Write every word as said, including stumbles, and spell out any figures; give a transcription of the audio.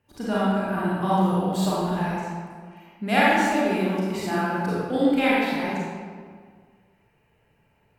te danken aan een andere omstandigheid. Nergens ter wereld is namelijk de onkerkelijkheid